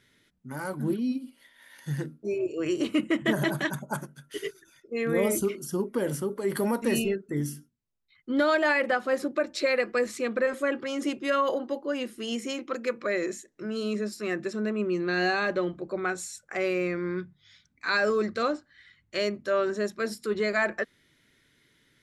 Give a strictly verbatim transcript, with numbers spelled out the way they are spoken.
Ah, oui. Sí, oui. Sí, No, oui. su- súper, súper. ¿Y cómo te Sí. sientes? No, la verdad fue súper chévere, pues siempre fue al principio un poco difícil porque pues mis estudiantes son de mi misma edad o un poco más em, adultos, entonces pues tú llegar